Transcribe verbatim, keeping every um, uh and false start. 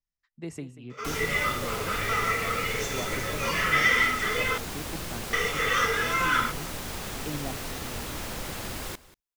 De seguir en la